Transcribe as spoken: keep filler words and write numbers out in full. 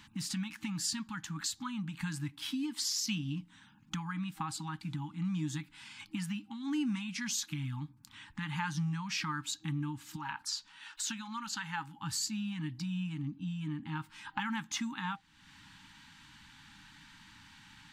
is to make things simpler to explain, because the key of C, do, re, mi, fa, sol, la, ti, do, in music is the only major scale that has no sharps and no flats. So you'll notice I have a C and a D and an E and an F. I don't have two F.